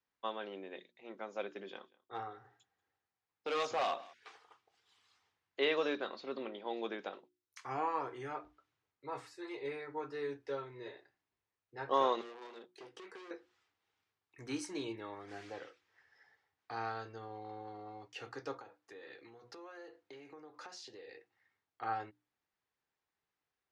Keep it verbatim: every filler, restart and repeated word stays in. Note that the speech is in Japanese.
ママリンで、ね、変換されてるじゃん。ああ。それはさ、英語で歌うの？それとも日本語で歌うの？ああ、いや、まあ普通に英語で歌うね。なんか、ああ、なるほどね。結局、ディズニーの、なんだろう、あの、曲とかって、元は英語の歌詞で、あ